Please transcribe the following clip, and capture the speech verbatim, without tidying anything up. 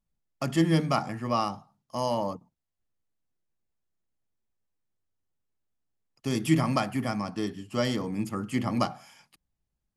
啊，真人版是吧？哦，对，剧场版，剧场版，对，专业有名词儿，剧场版。